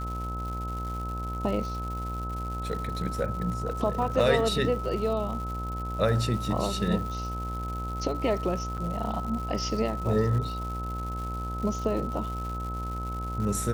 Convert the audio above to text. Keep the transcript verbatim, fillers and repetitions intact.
Hayır. Çok kötü bir tahmindi zaten. Papatya da olabilir. Yo. Ay çekici şey. Çok yaklaştın ya. Aşırı yaklaştın. Neymiş? Mısır'da. Mısır.